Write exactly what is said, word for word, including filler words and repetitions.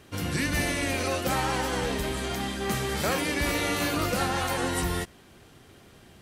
Die wereld uit, ga je wereld uit.